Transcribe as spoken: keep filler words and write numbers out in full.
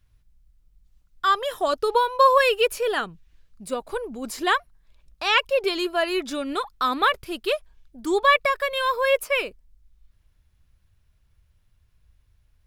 আমি হতভম্ব হয়ে গেছিলাম যখন বুঝলাম একই ডেলিভারির জন্য আমার থেকে দুবার টাকা নেওয়া হয়েছে!